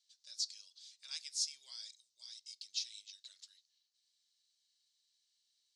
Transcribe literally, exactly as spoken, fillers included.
that skill. And I can see why why it can change your country.